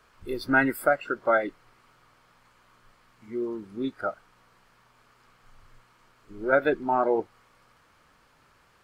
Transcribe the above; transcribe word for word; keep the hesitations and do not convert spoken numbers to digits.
is manufactured by Eureka. Revit model